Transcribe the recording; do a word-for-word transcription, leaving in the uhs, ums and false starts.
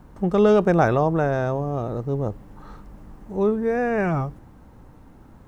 ผมก็เลิกกันไปหลายรอบแล้วอะแล้วคือแบบโอ้ยแย่